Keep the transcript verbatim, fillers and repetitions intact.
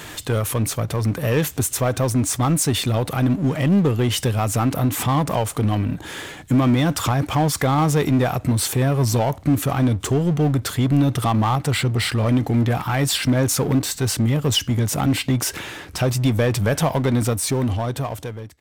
der von zweitausendelf bis zweitausendzwanzig laut einem U N-Bericht rasant an Fahrt aufgenommen. Immer mehr Treibhausgase in der Atmosphäre sorgten für eine turbogetriebene dramatische Beschleunigung der Eisschmelze und des Meeresspiegelsanstiegs, teilte die Weltwetterorganisation heute auf der Welt